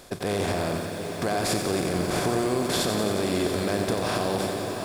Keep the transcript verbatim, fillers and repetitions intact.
They have drastically improved some of the mental health